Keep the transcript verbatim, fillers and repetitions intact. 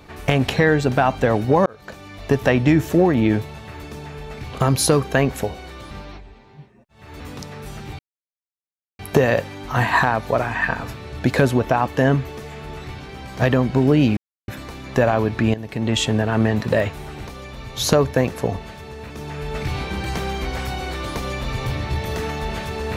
and cares about their work that they do for you, I'm so thankful that I have what I have, because without them, I don't believe that I would be in the condition that I'm in today. So thankful.